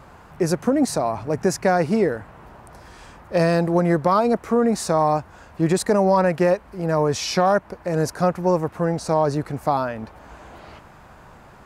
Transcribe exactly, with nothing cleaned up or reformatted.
is a pruning saw, like this guy here. And when you're buying a pruning saw, you're just going to want to get, you know, as sharp and as comfortable of a pruning saw as you can find.